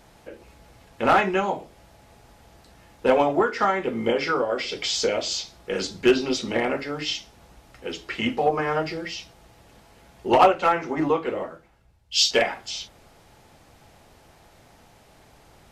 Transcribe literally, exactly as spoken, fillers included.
And I know that when we're trying to measure our success as business managers, as people managers, a lot of times we look at our stats.